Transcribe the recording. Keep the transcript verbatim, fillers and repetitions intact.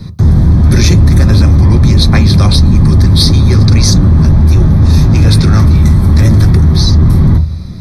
Projecte que desenvolupi espais d'oci i potenciï el turisme actiu i gastronòmic. trenta punts.